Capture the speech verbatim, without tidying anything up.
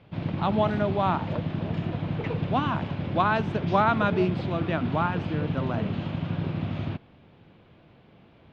I want to know why. Why? Why is that? Why am I being slowed down? Why is there a delay?